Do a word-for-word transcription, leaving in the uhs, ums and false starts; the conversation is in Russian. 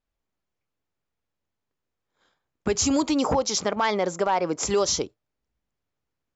почему ты не хочешь нормально разговаривать с лешей